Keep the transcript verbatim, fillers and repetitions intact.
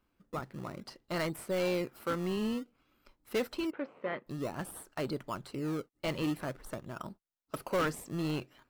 black and white. And I'd say for me, fifteen percent yes, I did want to, and eighty-five percent no. Of course, me